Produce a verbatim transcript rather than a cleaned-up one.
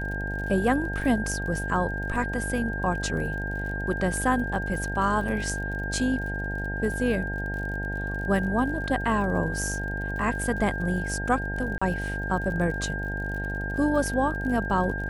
A young prince was out practicing archery with the son of his father's chief vizier, when one of the arrows accidentally struck the wife of a merchant, who was walking about